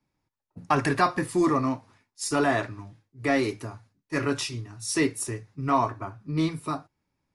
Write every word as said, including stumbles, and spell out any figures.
Altre tappe furono Salerno, Gaeta, Terracina, Sezze, Norba, Ninfa